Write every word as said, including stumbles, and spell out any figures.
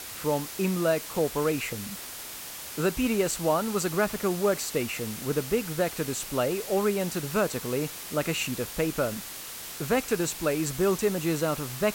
from Imlek Corporation. The P D S one was a graphical workstation with a big vector display oriented vertically like a sheet of paper. Vector displays built images out of vectors